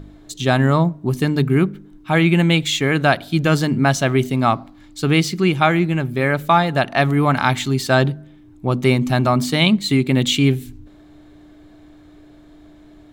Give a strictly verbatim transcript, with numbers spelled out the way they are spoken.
general within the group, how are you going to make sure that he doesn't mess everything up? So basically, how are you going to verify that everyone actually said what they intend on saying so you can achieve